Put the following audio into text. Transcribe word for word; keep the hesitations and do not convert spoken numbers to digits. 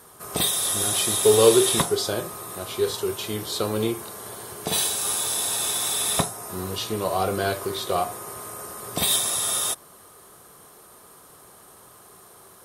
Now she's below the two percent. Now she has to achieve so many, and the machine will automatically stop.